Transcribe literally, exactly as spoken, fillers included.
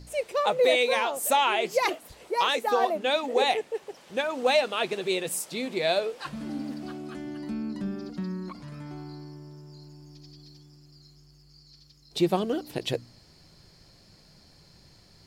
of being well. outside. Yes, yes, I darling. thought, no way. No way am I going to be in a studio. Giovanna Fletcher...